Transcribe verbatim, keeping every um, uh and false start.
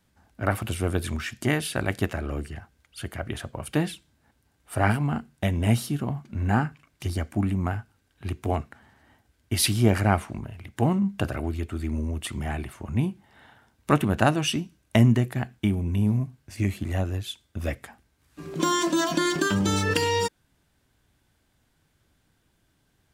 γράφοντας βέβαια τις μουσικές αλλά και τα λόγια σε κάποιες από αυτές. Φράγμα, ενέχειρο, να και για πούλημα λοιπόν. Εισηγεία γράφουμε λοιπόν τα τραγούδια του Δήμου Μούτσι με άλλη φωνή. Πρώτη μετάδοση έντεκα Ιουνίου δύο χιλιάδες δέκα.